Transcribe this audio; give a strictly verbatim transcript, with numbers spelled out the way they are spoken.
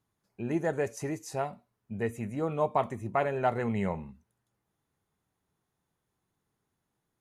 líder de Syriza, decidió no participar en la reunión.